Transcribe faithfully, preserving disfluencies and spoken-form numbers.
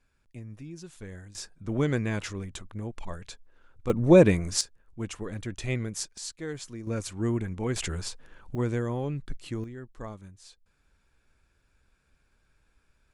In these affairs the women naturally took no part, but weddings, which were entertainments scarcely less rude and boisterous, were their own peculiar province.